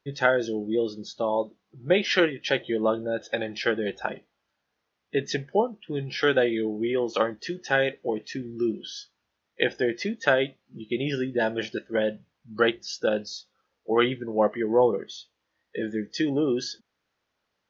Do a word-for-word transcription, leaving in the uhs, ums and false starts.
new tires or wheels installed, make sure you check your lug nuts and ensure they're tight. It's important to ensure that your wheels aren't too tight or too loose. If they're too tight, you can easily damage the thread, break the studs, or even warp your rollers. If they're too loose,